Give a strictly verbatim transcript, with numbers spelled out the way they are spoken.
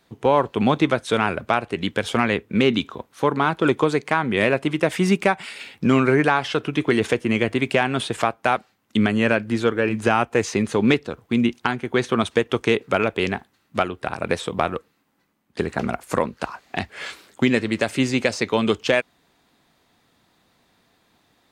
supporto motivazionale da parte di personale medico formato, le cose cambiano e l'attività fisica non rilascia tutti quegli effetti negativi che hanno se fatta in maniera disorganizzata e senza un metodo. Quindi anche questo è un aspetto che vale la pena valutare. Adesso vado telecamera frontale. Eh. Quindi l'attività fisica secondo certi